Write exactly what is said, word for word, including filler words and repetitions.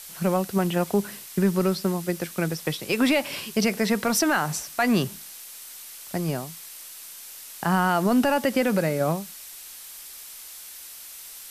varoval tu manželku, že by v budoucnu mohl být trošku nebezpečný. Jakože je řekl, takže prosím vás, paní, paní jo. A on teda teď je dobrý, jo.